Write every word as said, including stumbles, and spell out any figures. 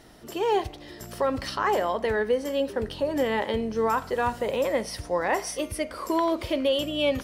Gift from Kyle. They were visiting from Canada and dropped it off at Anna's for us. It's a cool Canadian